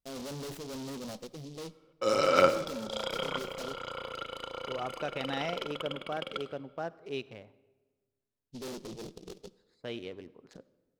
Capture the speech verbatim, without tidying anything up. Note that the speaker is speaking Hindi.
वन बाई से वन नहीं बनाते थे हम लोग। तो आपका कहना है एक अनुपात एक अनुपात एक है। बिल्कुल बिल्कुल बिल्कुल सही है, बिल्कुल सर।